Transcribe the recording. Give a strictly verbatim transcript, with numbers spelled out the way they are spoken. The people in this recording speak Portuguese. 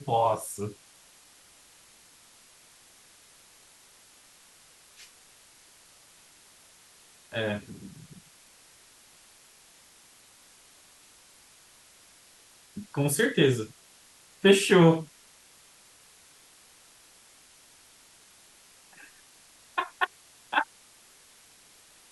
posso. É. Com certeza. Fechou.